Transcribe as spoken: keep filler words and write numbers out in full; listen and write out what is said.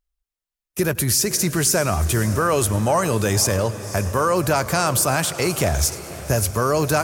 Get up to sixty percent off during Burrow's Memorial Day sale at burrow.com slash ACAST. That's burrow.com